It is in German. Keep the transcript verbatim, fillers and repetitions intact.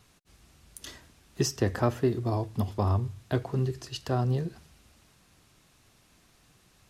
Ist der Kaffee überhaupt noch warm?, erkundigt sich Daniel.